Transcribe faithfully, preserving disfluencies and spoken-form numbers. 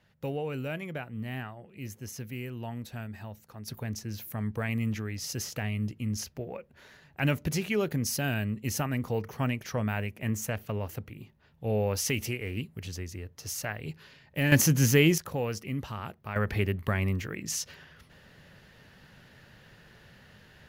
But what we're learning about now is the severe long-term health consequences from brain injuries sustained in sport. And of particular concern is something called chronic traumatic encephalopathy, or C T E, which is easier to say. And it's a disease caused in part by repeated brain injuries.